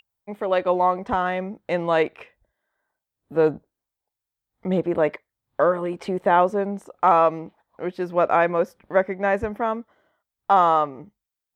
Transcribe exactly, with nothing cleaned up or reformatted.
for like a long time in like the maybe like early two thousands, um, which is what I most recognize him from. Um,